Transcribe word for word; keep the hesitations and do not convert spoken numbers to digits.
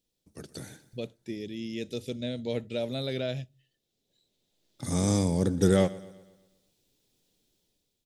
पड़ता है। बहुत तेरी, ये तो सुनने में बहुत डरावना लग रहा है। हाँ, और डरा